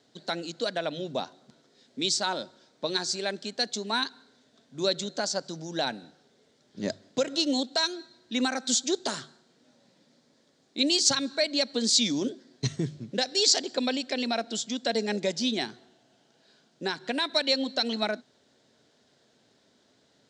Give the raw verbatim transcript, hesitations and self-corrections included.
Utang itu adalah mubah. Misal penghasilan kita cuma dua juta satu bulan. Ya. Pergi ngutang lima ratus juta. Ini sampai dia pensiun, tidak bisa dikembalikan lima ratus juta dengan gajinya. Nah, kenapa dia ngutang lima ratus?